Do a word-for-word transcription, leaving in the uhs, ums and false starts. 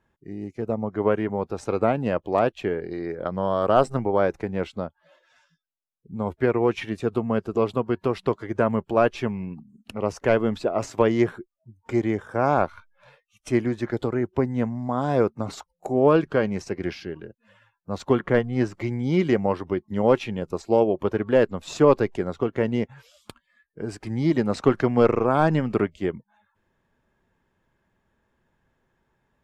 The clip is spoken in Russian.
И когда мы говорим вот о страдании, о плаче, и оно разным бывает, конечно, но в первую очередь, я думаю, это должно быть то, что когда мы плачем, раскаиваемся о своих грехах, те люди, которые понимают, насколько они согрешили, насколько они сгнили, может быть, не очень это слово употребляет, но все-таки, насколько они сгнили, насколько мы раним другим.